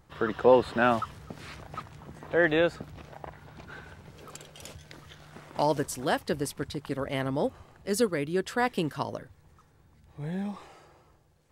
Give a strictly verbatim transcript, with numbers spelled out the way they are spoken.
Pretty close now. There it is. All that's left of this particular animal is a radio tracking collar. Well,